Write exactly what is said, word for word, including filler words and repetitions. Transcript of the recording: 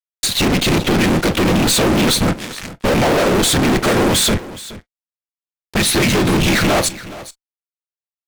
с теми территориями, которые мы совместно, малоросы, великороссы, представители других наций.